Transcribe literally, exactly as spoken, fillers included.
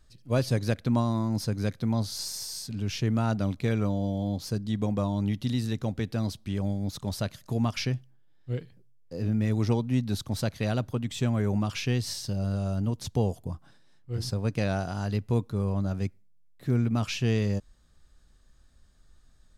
Ouais, c'est exactement, c'est exactement le schéma dans lequel on s'est dit, bon, ben, on utilise les compétences puis on se consacre qu'au marché. Oui. Mais aujourd'hui, de se consacrer à la production et au marché, c'est un autre sport, quoi. Oui. C'est vrai qu'à à l'époque, on n'avait que le marché.